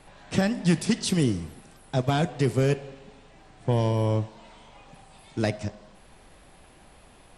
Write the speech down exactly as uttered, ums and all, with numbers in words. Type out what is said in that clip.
Can you teach me about the word for like